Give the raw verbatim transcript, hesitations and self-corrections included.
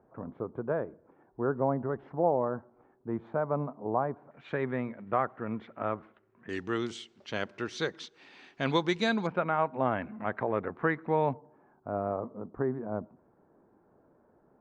doctrine. So today, we're going to explore the seven life-saving doctrines of Hebrews chapter six. And we'll begin with an outline. I call it a prequel, uh, a pre, uh,